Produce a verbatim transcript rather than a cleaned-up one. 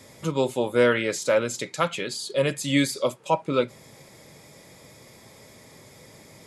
Notable for various stylistic touches and its use of popular